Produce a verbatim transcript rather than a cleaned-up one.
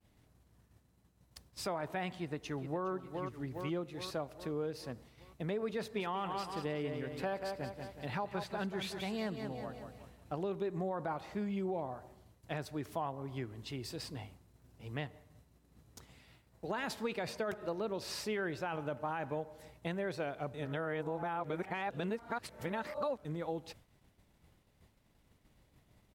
So I thank you that your word, you've revealed yourself to us. And, and may we just be honest today in your text and, and help us to understand, Lord, a little bit more about who you are as we follow you. In Jesus' name, amen. Last week I started a little series out of the Bible, and there's a, a an area about with the in the Old Testament.